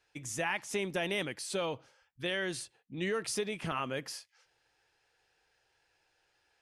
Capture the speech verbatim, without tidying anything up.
exact same dynamics. So there's New York City comics